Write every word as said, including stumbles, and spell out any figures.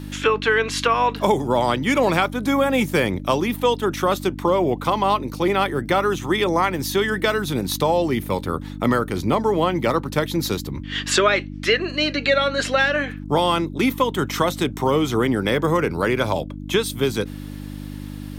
filter installed? Oh, Ron, you don't have to do anything. A Leaf Filter Trusted Pro will come out and clean out your gutters, realign and seal your gutters, and install Leaf Filter, America's number one gutter protection system. So I didn't need to get on this ladder? Ron, Leaf Filter Trusted Pros are in your neighborhood and ready to help. Just visit